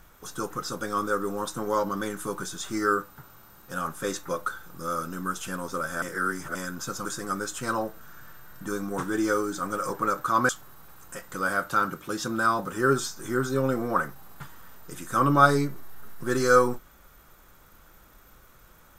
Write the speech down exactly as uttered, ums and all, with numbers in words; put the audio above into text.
We'll still put something on there every once in a while. My main focus is here and on Facebook, the numerous channels that I have in the area. And since I'm focusing on this channel, doing more videos, I'm going to open up comments because I have time to place them now. But here's here's the only warning: if you come to my video